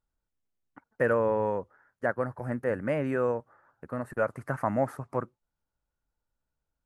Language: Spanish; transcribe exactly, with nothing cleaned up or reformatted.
pero ya conozco gente del medio, he conocido artistas famosos por